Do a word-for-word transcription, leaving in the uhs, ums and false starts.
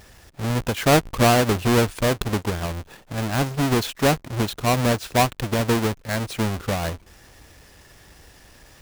And with a sharp cry the hero fell to the ground, and as he was struck his comrades flocked together with answering cry.